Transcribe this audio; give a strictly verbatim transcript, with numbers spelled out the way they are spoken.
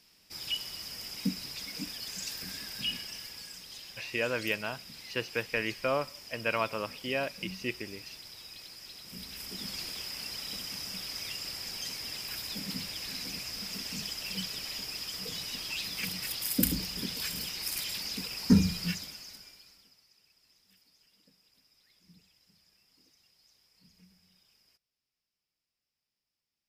En la Universidad de Viena se especializó en dermatología y sífilis.